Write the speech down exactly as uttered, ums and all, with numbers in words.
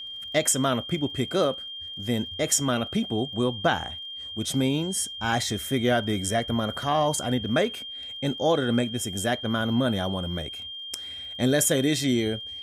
X amount of people pick up, then X amount of people will buy, which means I should figure out the exact amount of calls I need to make in order to make this exact amount of money I want to make. And let's say this year,